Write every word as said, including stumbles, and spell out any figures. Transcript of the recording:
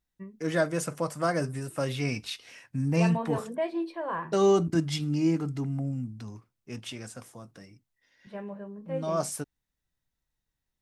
Eu já vi essa foto várias vezes e falo, gente, Já nem morreu por muita gente lá. todo o dinheiro do mundo eu tiro essa foto aí. Já morreu muita gente. Nossa,